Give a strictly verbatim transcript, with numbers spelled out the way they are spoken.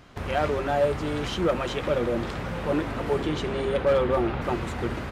yaro na ya je shi ba ma shi ya ɓara ruwan, wani abokin shi ne ya ɓara ruwan kan kuskure.